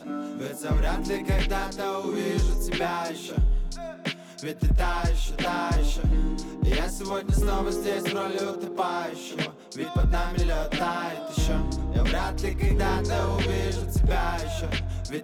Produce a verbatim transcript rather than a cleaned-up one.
Ведь я вряд ли когда-то увижу тебя еще, ведь ты та еще, та еще. И я сегодня снова здесь в роли утопающего, ведь под нами лед тает еще. Я вряд ли когда-то увижу тебя еще, ведь